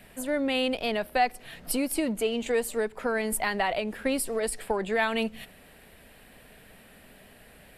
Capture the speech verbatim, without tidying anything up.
remain in effect due to dangerous rip currents and that increased risk for drowning.